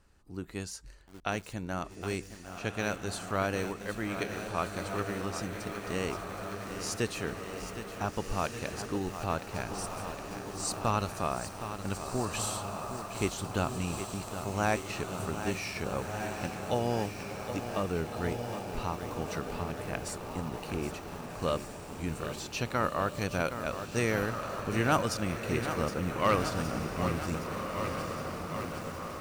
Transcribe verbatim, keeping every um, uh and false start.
Lucas. I cannot wait. Check it out this Friday, wherever you get your podcast, wherever you're listening today. Stitcher, Apple Podcasts, Google Podcasts, Spotify, and of course, Cage Club dot me, the flagship for this show and all the other great pop culture podcasts in the Cage Club universe. Check our archive out out there. If you're not listening at Cage Club and you are listening on one of the